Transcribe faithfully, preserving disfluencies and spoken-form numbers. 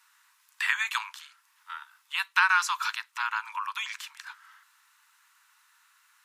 대회 경기에 따라서 가겠다라는 걸로도 읽힙니다.